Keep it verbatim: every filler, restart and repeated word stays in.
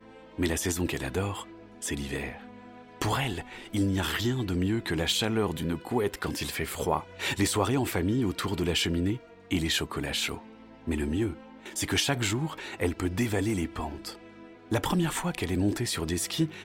Mais la saison qu'elle adore, c'est l'hiver. Pour elle, il n'y a rien de mieux que la chaleur d'une couette quand il fait froid, les soirées en famille autour de la cheminée et les chocolats chauds. Mais le mieux, c'est que chaque jour, elle peut dévaler les pentes. La première fois qu'elle est montée sur des skis,